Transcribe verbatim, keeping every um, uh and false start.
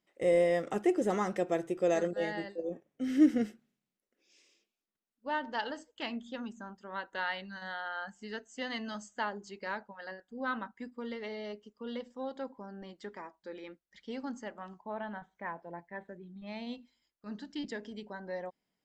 Eh, a te cosa manca Che bello. particolarmente? Guarda, lo sai che anch'io mi sono trovata in una situazione nostalgica come la tua, ma più con le, che con le foto, con i giocattoli, perché io conservo ancora una scatola a casa dei miei con tutti i giochi di quando ero